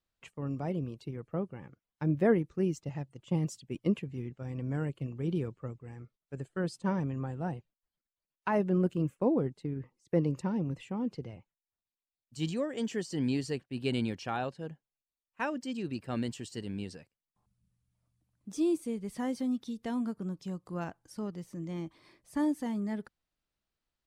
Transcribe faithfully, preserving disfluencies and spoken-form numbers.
for inviting me to your program. I'm very pleased to have the chance to be interviewed by an American radio program for the first time in my life. I have been looking forward to spending time with Sean today. Did your interest in music begin in your childhood? How did you become interested in music? 人生で最初に聴いた音楽の記憶は、そうですね、さんさいになる